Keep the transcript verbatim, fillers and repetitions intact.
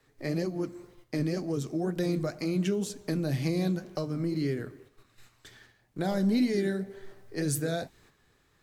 and it would and it was ordained by angels in the hand of a mediator. Now, a mediator is that